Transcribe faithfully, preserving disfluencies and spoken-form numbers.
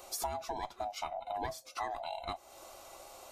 Central attention in West Germany.